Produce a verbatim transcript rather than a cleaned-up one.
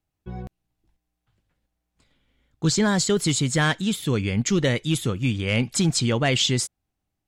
古希腊修辞学家伊索原著的《伊索寓言》近期由外师